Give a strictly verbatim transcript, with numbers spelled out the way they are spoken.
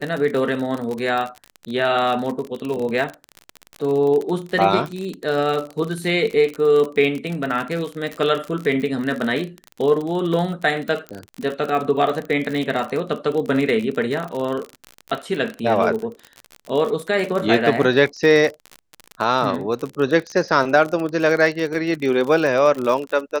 है ना भाई, डोरेमोन हो गया या मोटू पतलू हो गया, तो उस तरीके हाँ की अ, खुद से एक पेंटिंग बना के उसमें कलरफुल पेंटिंग हमने बनाई, और वो लॉन्ग टाइम तक, क्या जब तक आप दोबारा से पेंट नहीं कराते हो तब तक वो बनी रहेगी बढ़िया, और अच्छी लगती है क्या लोगों बात है। को। और उसका एक और ये फायदा तो है। प्रोजेक्ट से हाँ, हम्म। वो तो प्रोजेक्ट से शानदार, तो मुझे लग रहा है कि अगर ये ड्यूरेबल है और लॉन्ग टर्म तक